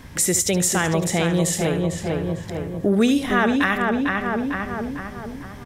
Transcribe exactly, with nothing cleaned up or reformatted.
existing simultaneously. We have